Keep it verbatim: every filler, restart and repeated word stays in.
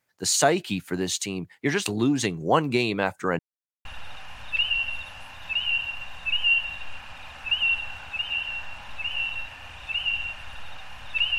the psyche for this team. You're just losing one game after another.